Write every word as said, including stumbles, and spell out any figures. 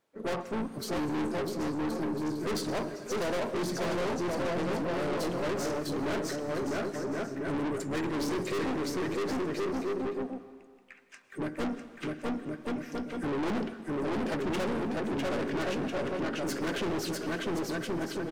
Rockford, so the next step, start off with Colorado, so next, and then with regular syndicated, or syndicated, connect them, connect them, connect them, and a moment, and a moment, tap each other, tap each other, connection, connection, connection, this is connection, this connection, next one.